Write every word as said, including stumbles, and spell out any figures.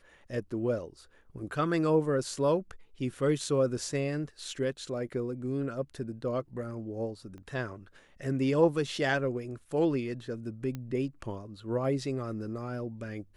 at the wells. When coming over a slope, he first saw the sand stretched like a lagoon up to the dark brown walls of the town, and the overshadowing foliage of the big date palms rising on the Nile bank